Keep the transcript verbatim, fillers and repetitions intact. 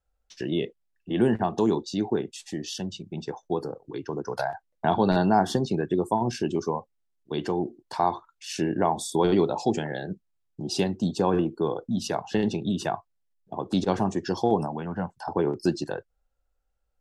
职业，理论上都有机会去申请并且获得维州的州单。然后呢，那申请的这个方式就是说，维州它是让所有的候选人，你先递交一个意向，申请意向，然后递交上去之后呢，维州政府它会有自己的